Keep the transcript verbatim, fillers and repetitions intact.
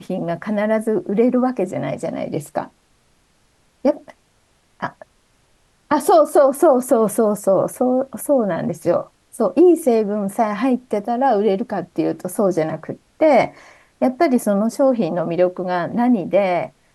品が必ず売れるわけじゃないじゃないですか。やっぱ、あ、あ、そうそうそうそうそうそう、そう、そうなんですよ。そう、いい成分さえ入ってたら売れるかっていうとそうじゃなくって、やっぱりその商品の魅力が何で、